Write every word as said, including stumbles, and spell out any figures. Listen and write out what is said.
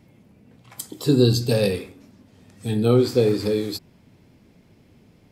To this day, in those days I used